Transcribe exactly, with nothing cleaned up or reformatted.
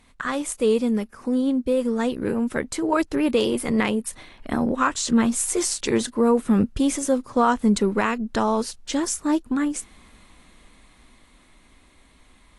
I stayed in the clean big light room for two or three days and nights and watched my sisters grow from pieces of cloth into rag dolls just like my